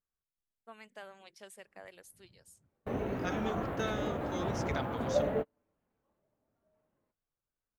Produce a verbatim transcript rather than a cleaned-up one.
comentado mucho acerca de los tuyos. A mí me gustan hobbies que tampoco son